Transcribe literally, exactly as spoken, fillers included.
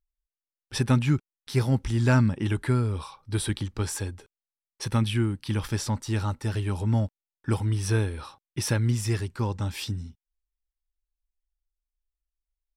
C'est un Dieu qui remplit l'âme et le cœur de ceux qu'il possède. C'est un Dieu qui leur fait sentir intérieurement leur misère et sa miséricorde infinie.